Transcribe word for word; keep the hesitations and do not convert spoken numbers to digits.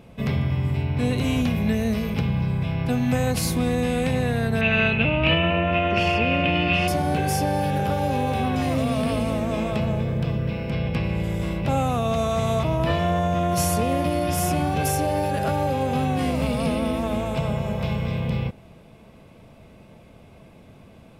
The evening, the mess we're in, I know. The sunset over me. Oh, the city sunset over me.